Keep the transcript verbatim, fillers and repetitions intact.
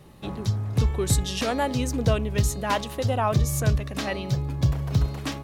do curso de jornalismo da Universidade Federal de Santa Catarina.